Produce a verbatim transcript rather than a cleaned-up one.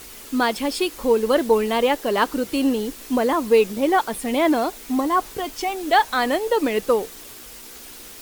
माझ्याशी खोलवर बोलणाऱ्या कलाकृतींनी मला वेढलेलं असण्यानं मला प्रचंड आनंद मिळतो.